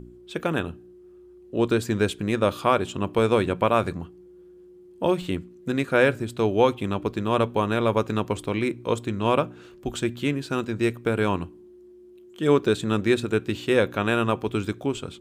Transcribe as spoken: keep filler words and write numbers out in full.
Σε κανένα. Ούτε στην Δεσποινίδα Χάρισον από εδώ, για παράδειγμα. Όχι, δεν είχα έρθει στο walking από την ώρα που ανέλαβα την αποστολή ως την ώρα που ξεκίνησα να τη διεκπεραιώνω. Και ούτε συναντήσατε τυχαία κανέναν από τους δικούς σας,